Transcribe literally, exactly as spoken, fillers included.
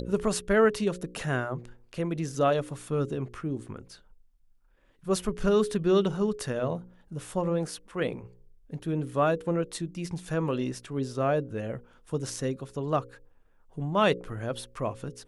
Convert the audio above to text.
With the prosperity of the camp came a desire for further improvement. It was proposed to build a hotel in the following spring and to invite one or two decent families to reside there for the sake of the luck, who might perhaps profit